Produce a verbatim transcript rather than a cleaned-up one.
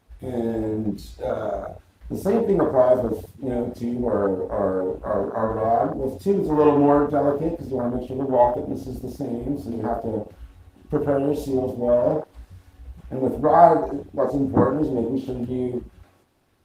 And uh, the same thing applies with, you know, two or, or, or, or rod. With two, it's a little more delicate because you want to make sure the wall thickness is the same, so you have to prepare your seals well. And with rod, what's important is making sure you